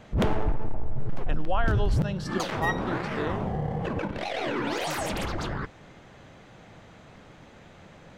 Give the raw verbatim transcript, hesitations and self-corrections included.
And why are those things still popular today?